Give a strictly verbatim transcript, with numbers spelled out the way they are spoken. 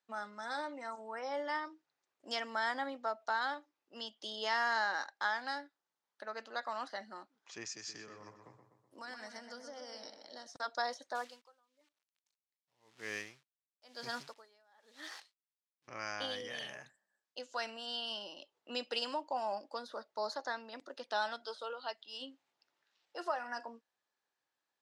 mamá, mi abuela, mi hermana, mi papá, mi tía Ana, creo que tú la conoces, ¿no? Sí, sí, sí, yo la conozco. Bueno, en ese entonces la zapa esa estaba aquí en Colombia. Ok. Entonces nos tocó llevarla. Ah, y, yeah. y fue mi, mi primo con, con su esposa también, porque estaban los dos solos aquí. Y fueron a comprar.